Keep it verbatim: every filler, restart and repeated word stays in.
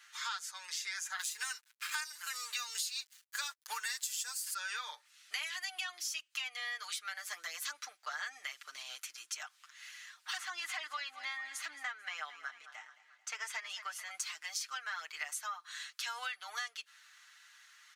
화성시에 사시는 한은경 씨가 보내주셨어요. 네, 한은경 씨께는 오십만 원 상당의 상품권 네, 보내드리죠. 화성에 살고 있는 삼남매의 엄마입니다. 제가 사는 이곳은 작은 시골 마을이라서 겨울 농한기